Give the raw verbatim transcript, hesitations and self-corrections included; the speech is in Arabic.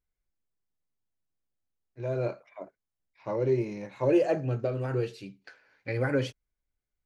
لا لا ح- حواري حواري اجمد بقى من واحد وعشرين. يعني واحد وعشرين